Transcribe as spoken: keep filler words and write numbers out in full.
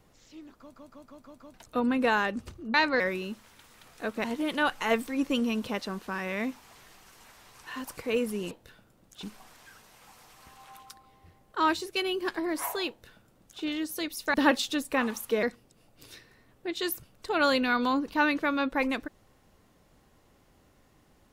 Oh my god. Ever. Okay, I didn't know everything can catch on fire. That's crazy. Oh, she's getting her sleep. She just sleeps for- That's just kind of scary. Which is totally normal, coming from a pregnant person.